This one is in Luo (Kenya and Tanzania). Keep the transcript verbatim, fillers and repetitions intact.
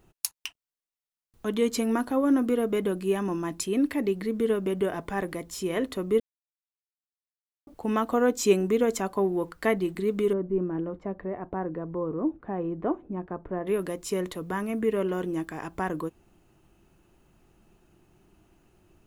Odiechieng' ma kawuono biro bedo gi yamo matin ka digri biro bedo apar gachiel to biro kuma koro chieng' biro chako wuok ka digri biro dhi malo chakre apar gaboro kaidho nyaka prariyo gachiel to bang'e biro lor nyaka apar gochiko.